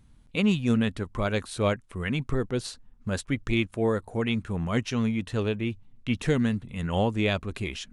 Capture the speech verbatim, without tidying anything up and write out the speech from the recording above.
Any unit of product sought for any purpose must be paid for according to a marginal utility determined in all the application.